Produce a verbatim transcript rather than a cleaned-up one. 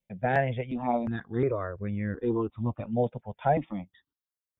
advantage that you have in that radar when you're able to look at multiple time frames.